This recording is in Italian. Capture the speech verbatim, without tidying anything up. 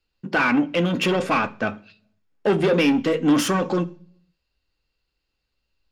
lontano e non ce l'ho fatta. Ovviamente non sono contento